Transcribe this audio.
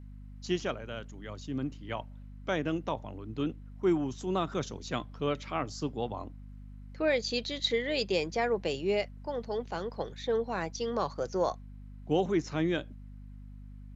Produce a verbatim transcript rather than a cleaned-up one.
接下来的主要新闻提要：拜登到访伦敦，会晤苏纳克首相和查尔斯国王。土耳其支持瑞典加入北约，共同反恐，深化经贸合作。国会参院